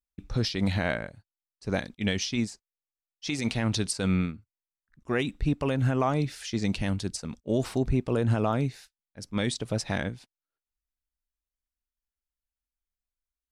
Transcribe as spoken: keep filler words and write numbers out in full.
pushing her to that. You know, she's she's encountered some great people in her life. She's encountered some awful people in her life, as most of us have.